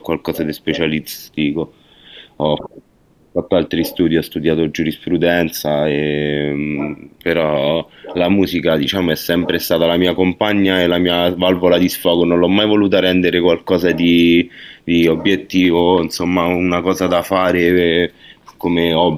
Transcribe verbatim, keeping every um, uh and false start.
qualcosa di specialistico. Ho fatto altri studi, ho studiato giurisprudenza, e, mh, però la musica, diciamo, è sempre stata la mia compagna e la mia valvola di sfogo. Non l'ho mai voluta rendere qualcosa di, di obiettivo, insomma, una cosa da fare eh, come hobby.